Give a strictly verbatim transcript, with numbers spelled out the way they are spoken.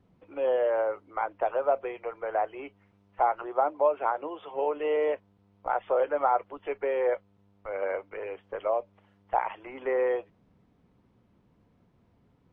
منطقه و بین المللی تقریبا باز هنوز حول مسائل مربوط به به اصطلاح تحلیل